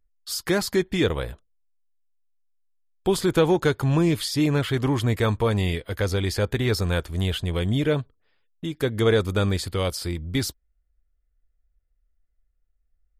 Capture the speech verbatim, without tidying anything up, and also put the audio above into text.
Сказка первая. После того, как мы всей нашей дружной компанией оказались отрезаны от внешнего мира и, как говорят в данной ситуации, без